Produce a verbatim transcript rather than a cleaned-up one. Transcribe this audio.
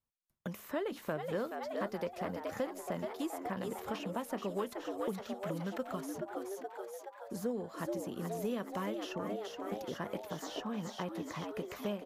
Und völlig verwirrt hatte der kleine Prinz seine Gießkanne mit frischem Wasser geholt und die Blume begossen. So hatte sie ihn sehr bald schon mit ihrer etwas scheuen Eitelkeit gequält.